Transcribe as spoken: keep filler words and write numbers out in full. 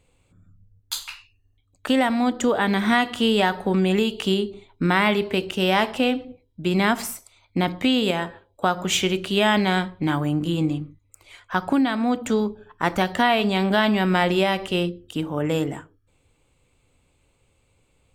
Kila mtu ana haki ya kumiliki mali peke yake binafsi na pia kwa kushirikiana na wengine. Hakuna mtu atakayenyang'anywa mali yake kiholela.